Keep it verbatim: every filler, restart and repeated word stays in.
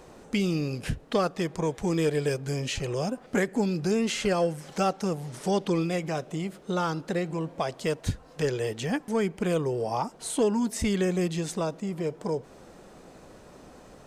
resping toate propunerile dânșilor, precum dânsii au dat votul negativ la întregul pachet de lege. Voi prelua soluțiile legislative propuse